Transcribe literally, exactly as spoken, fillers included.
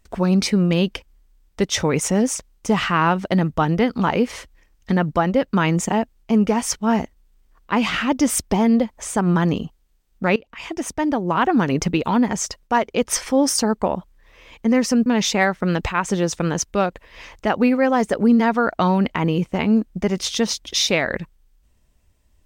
going to make the choices to have an abundant life, an abundant mindset. And guess what? I had to spend some money, right? I had to spend a lot of money, to be honest, but it's full circle. And there's something I'm going to share from the passages from this book that we realize that we never own anything, that it's just shared.